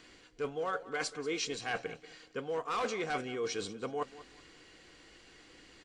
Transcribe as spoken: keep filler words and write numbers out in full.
the more respiration is happening. The more algae you have in the oceans, the more